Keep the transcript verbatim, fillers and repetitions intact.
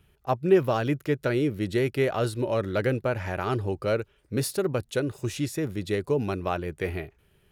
اپنے والد کے تئیں وجے کے عزم اور لگن پر حیران ہو کر مسٹر بچن خوشی سے وجے کو منوا لیتے ہیں۔